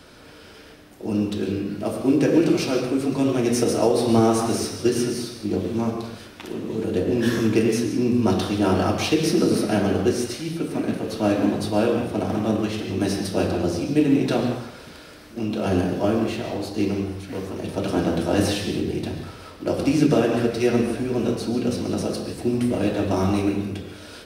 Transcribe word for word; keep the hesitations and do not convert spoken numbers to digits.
Und ähm, aufgrund der Ultraschallprüfung konnte man jetzt das Ausmaß des Risses, wie auch immer, oder der Ungänze im Material abschätzen. Das ist einmal eine Risstiefe von etwa zwei Komma zwei und von der anderen Richtung gemessen zwei Komma sieben Millimeter und eine räumliche Ausdehnung von etwa dreihundertdreißig Millimeter. Und auch diese beiden Kriterien führen dazu, dass man das als Befund weiter wahrnehmen und